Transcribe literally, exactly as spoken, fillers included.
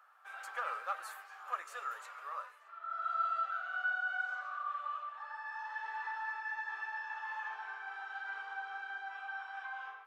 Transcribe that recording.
to go. That was quite exhilarating, right?